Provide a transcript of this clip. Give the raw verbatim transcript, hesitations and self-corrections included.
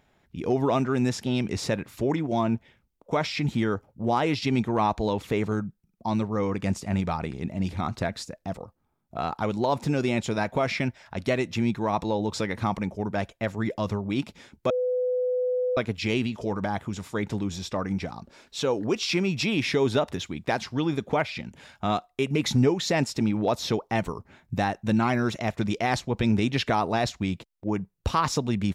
The over-under in this game is set at forty-one. Question here, why is Jimmy Garoppolo favored on the road against anybody in any context ever? Uh, I would love to know the answer to that question. I get it. Jimmy Garoppolo looks like a competent quarterback every other week, but like a J V quarterback who's afraid to lose his starting job. So which Jimmy G shows up this week? That's really the question. Uh, it makes no sense to me whatsoever that the Niners, after the ass whooping they just got last week, would possibly be